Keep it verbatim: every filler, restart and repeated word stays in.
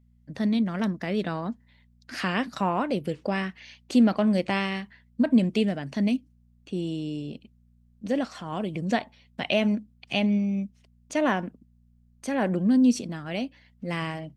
Bản thân ấy nó là một cái gì đó khá khó để vượt qua. Khi mà con người ta mất niềm tin vào bản thân ấy thì rất là khó để đứng dậy. Và em em chắc là chắc là đúng là như chị nói đấy, là